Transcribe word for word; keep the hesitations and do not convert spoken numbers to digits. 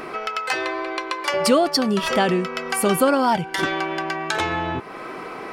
情緒に浸るそぞろ歩き。